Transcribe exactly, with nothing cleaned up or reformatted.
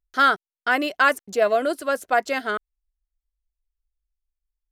हां आनी आज जेवणूच वचपाचें हां.